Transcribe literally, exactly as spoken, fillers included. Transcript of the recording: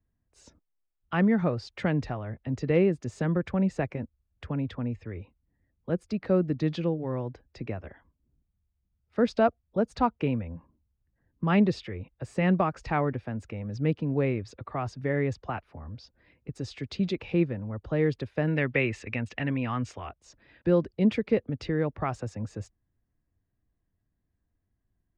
I'm your host, Trend Teller, and today is December twenty-second, twenty twenty-three. Let's decode the digital world together. First up, let's talk gaming. Mindustry, a sandbox tower defense game, is making waves across various platforms. It's a strategic haven where players defend their base against enemy onslaughts, build intricate material processing systems,